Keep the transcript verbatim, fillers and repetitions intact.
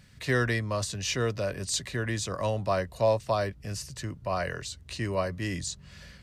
Security must ensure that its securities are owned by qualified institute buyers, Q I Bs.